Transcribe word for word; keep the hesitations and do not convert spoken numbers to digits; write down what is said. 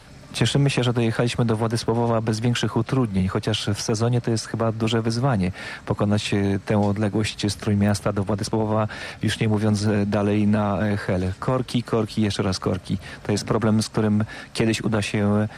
Cieszymy się, że dojechaliśmy do Władysławowa bez większych utrudnień, chociaż w sezonie to jest chyba duże wyzwanie pokonać tę odległość z Trójmiasta do Władysławowa, już nie mówiąc dalej na Hel. Korki, korki, jeszcze raz korki. To jest problem, z którym kiedyś uda się